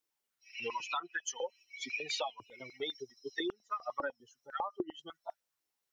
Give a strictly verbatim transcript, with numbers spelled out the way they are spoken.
Nonostante ciò, si pensava che l'aumento di potenza avrebbe superato gli smantelli.